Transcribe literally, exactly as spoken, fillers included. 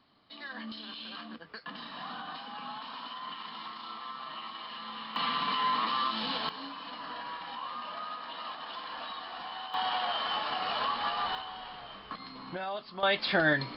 Now it's my turn.